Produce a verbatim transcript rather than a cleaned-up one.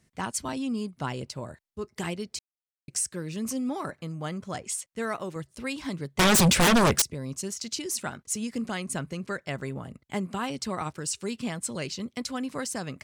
That's why you need Viator. Book guided tours, excursions, and more in one place. There are over three hundred thousand travel experiences to choose from, so you can find something for everyone. And Viator offers free cancellation and twenty-four seven